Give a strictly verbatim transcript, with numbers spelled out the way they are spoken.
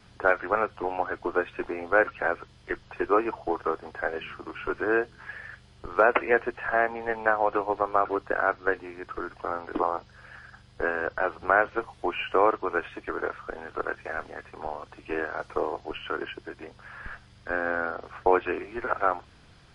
تقریبا از دو ماه گذشته به این ور که از ابتدای خرداد این تنش شروع شده، وضعیت تامین نهادها و مواد اولیه تولید کنندگان از مرز هشدار گذشته که به دستگاه نظارتی امنیتی ما دیگه حتی هشدارش دادیم. فاجعه‌ای رقم